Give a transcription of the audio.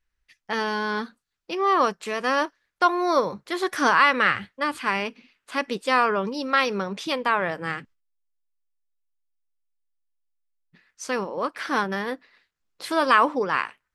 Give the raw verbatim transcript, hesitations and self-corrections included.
呃，因为我觉得动物就是可爱嘛，那才才比较容易卖萌骗到人啊。所以我我可能除了老虎啦，